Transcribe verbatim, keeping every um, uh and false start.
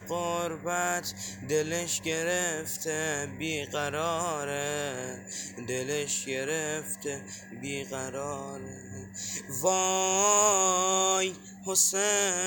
قربت دلش گرفته بیقراره، دلش گرفته بیقراره. وای حسین